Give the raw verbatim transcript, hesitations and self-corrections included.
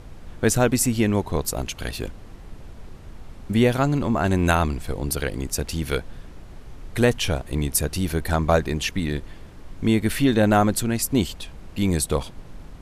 weshalb ich sie hier nur kurz anspreche. Wir rangen um einen Namen für unsere Initiative. Gletscherinitiative kam bald ins Spiel. Mir gefiel der Name zunächst nicht, ging es doch.